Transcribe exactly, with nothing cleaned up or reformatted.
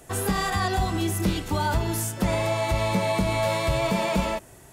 Estará lo mismo igual usted.